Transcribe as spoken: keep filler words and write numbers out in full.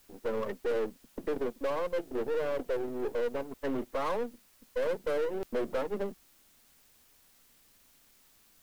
Rồi cái việc đó nó diễn ra từ năm hai nghìn mười sáu tới tới mười tám tháng